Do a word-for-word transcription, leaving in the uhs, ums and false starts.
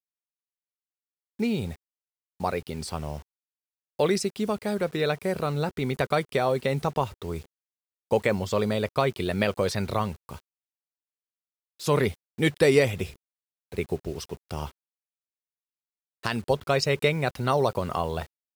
Niin, Marikin sanoo. Olisi kiva käydä vielä kerran läpi, mitä kaikkea oikein tapahtui. Kokemus oli meille kaikille melkoisen rankka. Sori, nyt ei ehdi, Riku puuskuttaa. Hän potkaisee kengät naulakon alle